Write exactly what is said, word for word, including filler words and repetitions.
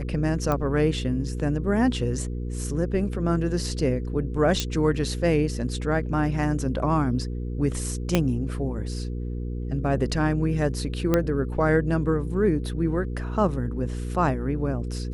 commence operations, then the branches, slipping from under the stick, would brush George's face and strike my hands and arms with stinging force. And by the time we had secured the required number of roots, we were covered with fiery welts.